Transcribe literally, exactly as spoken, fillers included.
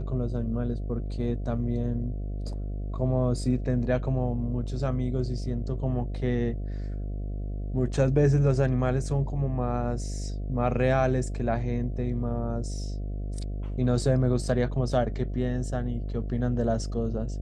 con los animales, porque también como si tendría como muchos amigos y siento como que muchas veces los animales son como más, más reales que la gente y más, y no sé, me gustaría como saber qué piensan y qué opinan de las cosas.